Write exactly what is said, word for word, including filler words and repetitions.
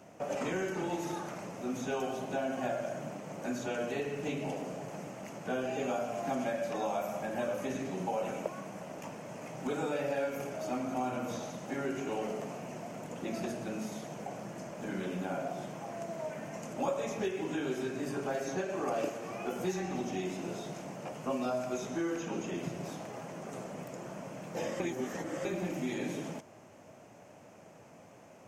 Miracles themselves don't happen, and so dead people don't ever come back to life and have a physical body. Whether they have some kind of spiritual existence, who really knows? What these people do is that, is that they separate the physical Jesus from the, the spiritual Jesus. We've been confused.